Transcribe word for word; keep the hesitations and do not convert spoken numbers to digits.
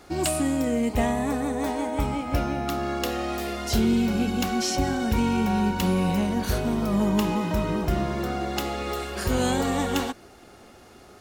时代今宵离别后。